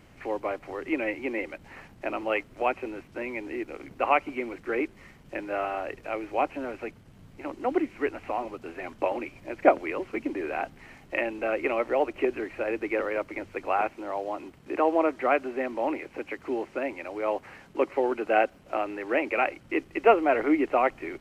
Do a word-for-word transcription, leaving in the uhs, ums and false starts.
four by four, you know, you name it. And I'm like watching this thing, and you know, the hockey game was great, and uh, I was watching. I was like, you know, nobody's written a song about the Zamboni. It's got wheels. We can do that. And uh, you know, every, all the kids are excited. They get right up against the glass, and they're all wanting. They all want to drive the Zamboni. It's such a cool thing. You know, we all look forward to that on the rink. And I, it, it doesn't matter who you talk to.